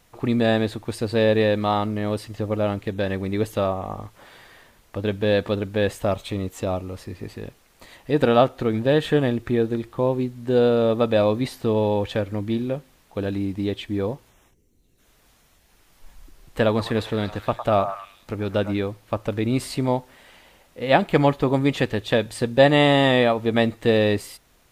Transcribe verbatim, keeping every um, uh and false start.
alcuni meme su questa serie, ma ne ho sentito parlare anche bene, quindi questa potrebbe, potrebbe starci a iniziarlo, sì, sì, sì. E tra l'altro invece nel periodo del Covid, eh, vabbè, ho visto Chernobyl, quella lì di H B O, te la consiglio assolutamente, fatta proprio da Dio, fatta benissimo e anche molto convincente, cioè sebbene ovviamente